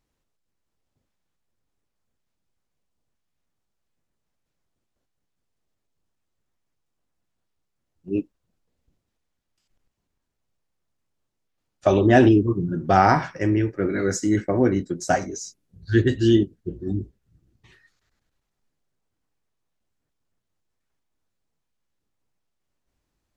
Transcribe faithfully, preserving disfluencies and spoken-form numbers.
E falou minha língua, né? Bar é meu programa assim, favorito de saídas. De- de-